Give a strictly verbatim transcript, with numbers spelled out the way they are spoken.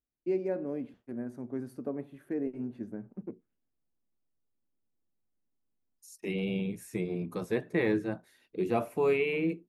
E aí à noite, né? São coisas totalmente diferentes, né? Sim, sim, com certeza. Eu já fui.